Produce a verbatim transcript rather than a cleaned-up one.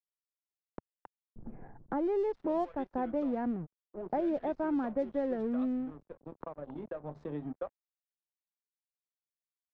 Allez pour Kakade Yam. Aïe, Eva m'a déjà le d'avoir ces résultats.